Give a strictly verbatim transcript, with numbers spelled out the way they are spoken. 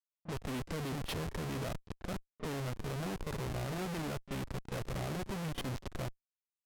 l'attività di ricerca didattica e una piena correlaria dell'attività teatrale e pubblicistica.